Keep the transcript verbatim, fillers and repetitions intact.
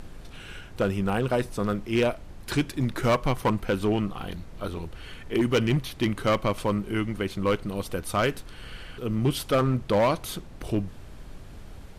dann hineinreißt, sondern er tritt in Körper von Personen ein. Also er übernimmt den Körper von irgendwelchen Leuten aus der Zeit, muss dann dort probieren,